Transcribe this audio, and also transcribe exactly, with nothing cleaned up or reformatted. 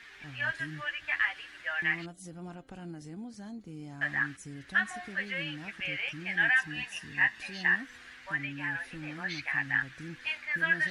anaty zay efa maraparana zay moa zany dia mijery trano sika hoe inona avy dia dinana tsy maintsy atrehana amin'ny fiainana fanambadiana.